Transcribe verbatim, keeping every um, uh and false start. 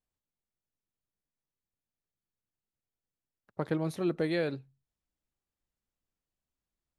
Para que el monstruo le pegue a él.